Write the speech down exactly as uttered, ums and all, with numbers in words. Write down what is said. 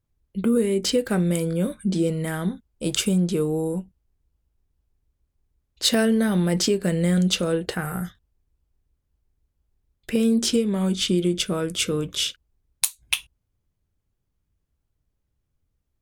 Dwe tye ka menyo dye nam icwiny dye wor. Cal nam ma tye ka nen col tar. Piny tye ma ocido col cuc.